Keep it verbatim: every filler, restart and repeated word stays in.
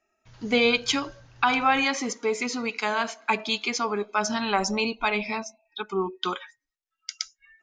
De hecho, hay varias especies ubicadas aquí que sobrepasan las mil parejas reproductoras.